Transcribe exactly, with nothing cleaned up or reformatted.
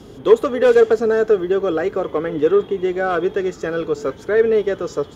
दोस्तों वीडियो अगर पसंद आया तो वीडियो को लाइक और कमेंट जरूर कीजिएगा। अभी तक इस चैनल को सब्सक्राइब नहीं किया तो सब्सक्राइब